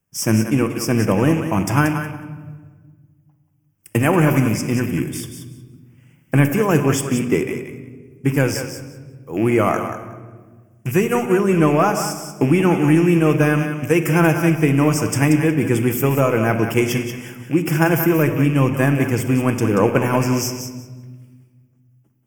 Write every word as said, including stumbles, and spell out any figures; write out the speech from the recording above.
send, you know, send it all in on time. And now we're having these interviews. And I feel like we're speed dating, because we are. They don't really know us. We don't really know them. They kind of think they know us a tiny bit because we filled out an application. We kind of feel like we know them because we went to their open houses.